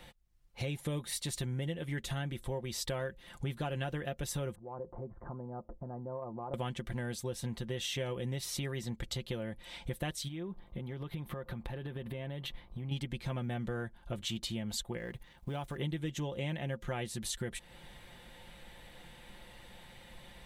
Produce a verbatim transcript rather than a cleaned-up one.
Hey folks, just a minute of your time before we start. We've got another episode of What It Takes coming up, and I know a lot of entrepreneurs listen to this show and this series in particular. If that's you and you're looking for a competitive advantage, you need to become a member of G T M Squared. We offer individual and enterprise subscription.